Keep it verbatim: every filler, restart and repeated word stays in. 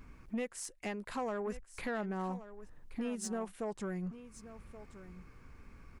Mix and color with Mix caramel. Color with caramel. Needs no filtering. Needs no filtering.